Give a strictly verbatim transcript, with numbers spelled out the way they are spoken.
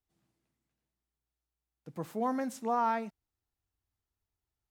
The performance lie